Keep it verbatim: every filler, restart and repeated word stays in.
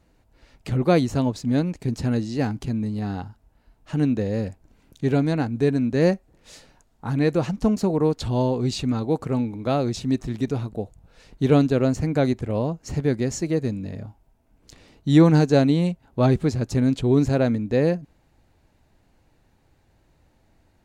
결과 이상 없으면 괜찮아지지 않겠느냐 하는데, 이러면 안 되는데 아내도 한통속으로 저 의심하고 그런 건가 의심이 들기도 하고 이런저런 생각이 들어 새벽에 쓰게 됐네요. 이혼하자니 와이프 자체는 좋은 사람인데